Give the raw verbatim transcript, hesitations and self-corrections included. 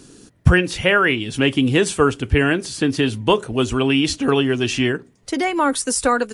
Prince Harry is making his first appearance since his book was released earlier this year. Today marks the start of the